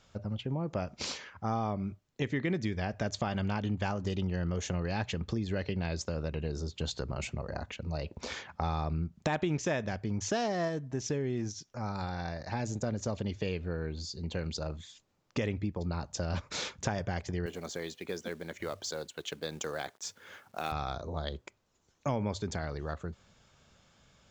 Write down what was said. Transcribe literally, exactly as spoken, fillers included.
that much anymore. But um, if you're going to do that, that's fine. I'm not invalidating your emotional reaction. Please recognize, though, that it is, is just emotional reaction. Like, um, that being said, that being said, the series uh, hasn't done itself any favors in terms of getting people not to tie it back to the original series, because there have been a few episodes which have been direct, uh, like almost entirely referenced